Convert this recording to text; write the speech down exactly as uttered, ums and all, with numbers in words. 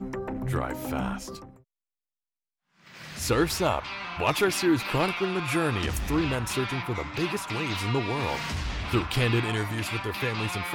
Drive fast. Surf's Up. Watch our series chronicling the journey of three men searching for the biggest waves in the world. Through candid interviews with their families and friends,